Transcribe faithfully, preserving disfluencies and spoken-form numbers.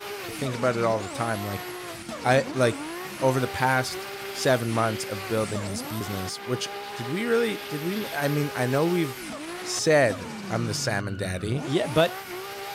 think about it all the time. Like, I like over the past seven months of building this business, which did we really? Did we? I mean, I know we've said I'm the salmon daddy. Yeah, but